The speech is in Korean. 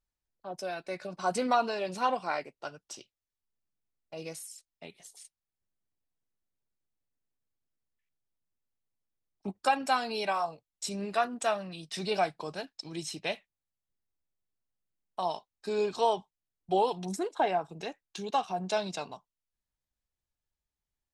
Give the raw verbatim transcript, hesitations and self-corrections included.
다져야 돼. 그럼 다진 마늘은 사러 가야겠다. 그치? 알겠어. 알겠어. 국간장이랑 진간장이 두 개가 있거든? 우리 집에. 어, 그거, 뭐, 무슨 차이야, 근데? 둘 다 간장이잖아.